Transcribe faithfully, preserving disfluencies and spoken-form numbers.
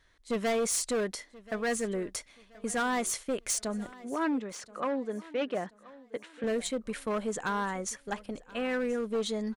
Gervais stood, irresolute, his eyes fixed on that wondrous golden figure that floated before his eyes like an aerial vision